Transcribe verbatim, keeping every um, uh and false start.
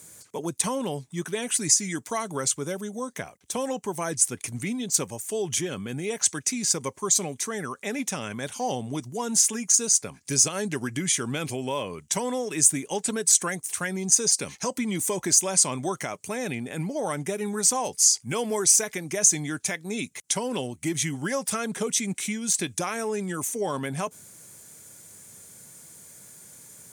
But with Tonal, you can actually see your progress with every workout. Tonal provides the convenience of a full gym and the expertise of a personal trainer anytime at home with one sleek system. Designed to reduce your mental load, Tonal is the ultimate strength training system, helping you focus less on workout planning and more on getting results. No more second-guessing your technique. Tonal gives you real-time coaching cues to dial in your form and help